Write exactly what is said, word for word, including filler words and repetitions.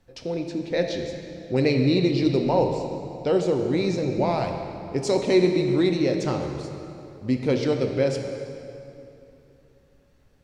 twenty-two catches when they needed you the most. There's a reason why. It's okay to be greedy at times because you're the best